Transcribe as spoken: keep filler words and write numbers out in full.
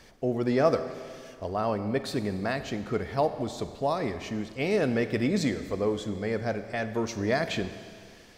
over the other. Allowing mixing and matching could help with supply issues and make it easier for those who may have had an adverse reaction